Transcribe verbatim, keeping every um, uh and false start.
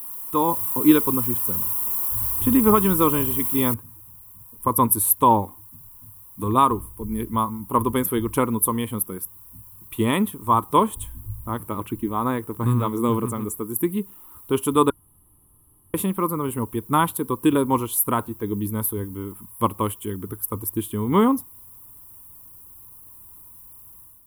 to, o ile podnosisz cenę. Czyli wychodzimy z założenia, że jeśli klient płacący sto dolarów ma prawdopodobieństwo jego czernu co miesiąc to jest pięć, wartość, tak, ta oczekiwana, jak to pamiętamy, znowu wracamy do statystyki, to jeszcze dodaj dziesięć procent, to będziesz miał piętnaście, to tyle możesz stracić tego biznesu jakby w wartości, jakby tak statystycznie ujmując.